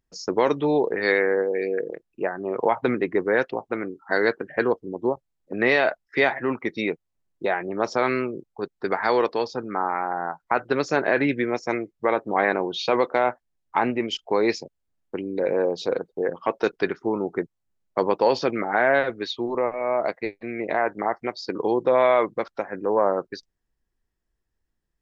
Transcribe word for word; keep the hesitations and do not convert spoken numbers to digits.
بس برضو آه، يعني واحدة من الإيجابيات، واحدة من الحاجات الحلوة في الموضوع إن هي فيها حلول كتير. يعني مثلا كنت بحاول أتواصل مع حد مثلا قريبي مثلا في بلد معينة، والشبكة عندي مش كويسة في ال- آه، ش- في خط التليفون وكده. فبتواصل معاه بصورة أكني قاعد معاه في نفس الأوضة، بفتح اللي هو